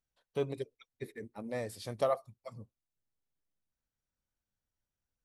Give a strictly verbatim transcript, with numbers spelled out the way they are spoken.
خدمة العملاء بتفرق مع الناس عشان تعرف تفهم.